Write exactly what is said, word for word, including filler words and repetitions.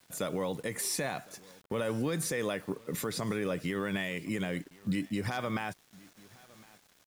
that world. Except what I would say, like for somebody like you, Renee, you know, you, you have a master